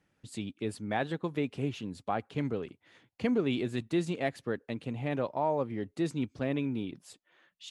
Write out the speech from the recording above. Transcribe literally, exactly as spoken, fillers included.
is Magical Vacations by Kimberly. Kimberly is a Disney expert and can handle all of your Disney planning needs. She